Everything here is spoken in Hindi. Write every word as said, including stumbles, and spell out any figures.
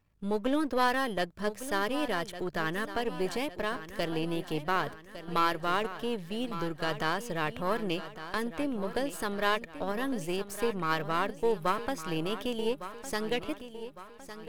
मुगलों द्वारा लगभग सारे राजपूताना पर विजय प्राप्त कर लेने के बाद मारवाड़ के वीर दुर्गादास राठौर ने अंतिम मुगल सम्राट औरंगज़ेब से मारवाड़ को वापस लेने के लिए संगठित